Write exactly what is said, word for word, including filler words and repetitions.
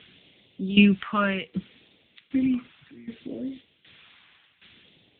you put maybe three or four.